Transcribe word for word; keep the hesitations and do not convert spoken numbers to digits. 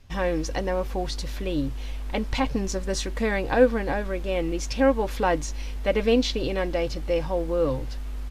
homes, and they were forced to flee. And patterns of this recurring over and over again, these terrible floods that eventually inundated their whole world.